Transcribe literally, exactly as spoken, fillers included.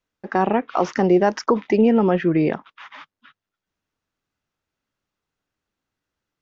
càrrec els candidats que obtinguin la majoria.